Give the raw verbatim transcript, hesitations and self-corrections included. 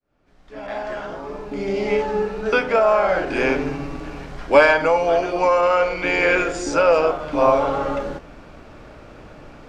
Down in the garden, where no one is apart,